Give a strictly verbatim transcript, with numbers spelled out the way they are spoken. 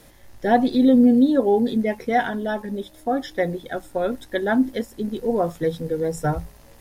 Da die Eliminierung in der Kläranlage nicht vollständig erfolgt, gelangt es in die Oberflächengewässer.